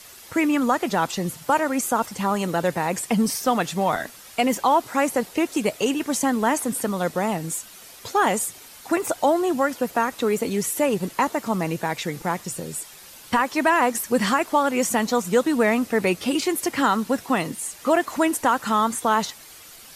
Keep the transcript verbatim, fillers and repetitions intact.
premium luggage options, buttery soft Italian leather bags, and so much more. And is all priced at fifty to eighty percent less than similar brands. Plus, Quince only works with factories that use safe and ethical manufacturing practices. Pack your bags with high-quality essentials you'll be wearing for vacations to come with Quince. Go to quince.com slash